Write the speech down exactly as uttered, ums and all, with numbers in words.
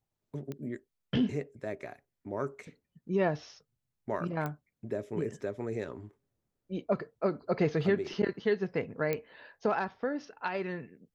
You're, hit that guy, Mark. Yes. Mark. Yeah. Definitely, yeah. It's definitely him. Okay. Okay. So here, here, here's the thing, right? So at first, I didn't